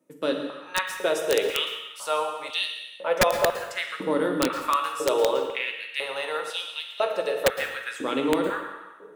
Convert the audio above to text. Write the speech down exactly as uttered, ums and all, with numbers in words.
But next best thing, huh? So we did. I dropped off the tape recorder, microphone, and so on, and a day later or so, I collected it from him with his running order.